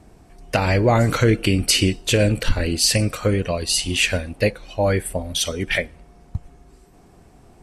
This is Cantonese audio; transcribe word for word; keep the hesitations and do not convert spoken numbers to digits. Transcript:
大灣區建設將提升區內市場的開放水平